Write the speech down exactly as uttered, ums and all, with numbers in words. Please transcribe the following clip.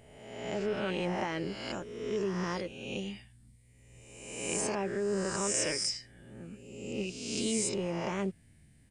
Everyone in the band got really mad at me. They said I ruined the concert. They teased me in band.